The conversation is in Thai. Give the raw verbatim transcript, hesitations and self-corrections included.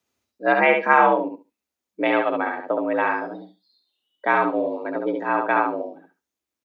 แล้วให้ข้าวแมวกับหมาตรงเวลาไหมเก้าโมงมันต้องกินข้าวเก้าโมง